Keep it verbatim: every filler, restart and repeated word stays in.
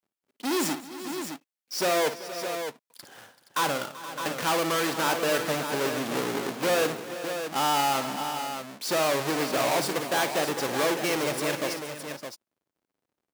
Easy, easy. So, so I don't know. And Kyler Murray's not there, thankfully. He's really, really good. Um, so here we go. Also the fact that it's a road game against the N F L